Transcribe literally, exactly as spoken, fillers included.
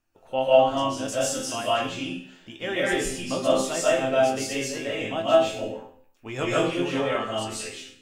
Qualcomm's assessments of five G, the areas he's most excited about in space today, and much more. We hope you enjoy our conversation.